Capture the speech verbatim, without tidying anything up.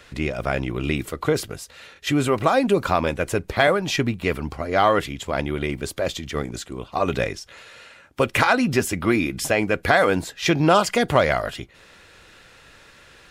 idea of annual leave for Christmas. She was replying to a comment that said parents should be given priority to annual leave, especially during the school holidays. But Callie disagreed, saying that parents should not get priority.